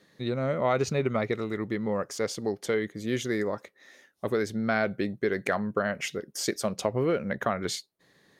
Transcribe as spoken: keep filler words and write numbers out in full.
You know, I just need to make it a little bit more accessible too, because usually, like, I've got this mad big bit of gum branch that sits on top of it, and it kind of just